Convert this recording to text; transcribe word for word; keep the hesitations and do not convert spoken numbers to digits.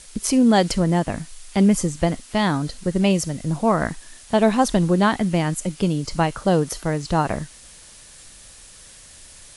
It soon led to another, and Missus Bennet found, with amazement and horror, that her husband would not advance a guinea to buy clothes for his daughter.